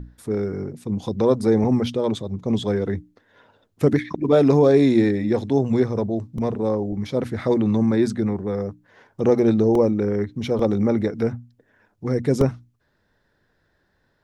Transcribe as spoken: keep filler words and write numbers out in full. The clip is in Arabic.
في في المخدرات زي ما هم اشتغلوا ساعة ما كانوا صغيرين. فبيحاولوا بقى اللي هو ايه ياخدوهم ويهربوا مرة، ومش عارف يحاولوا ان هم يسجنوا الر- الراجل اللي هو اللي مشغل الملجأ ده، وهكذا.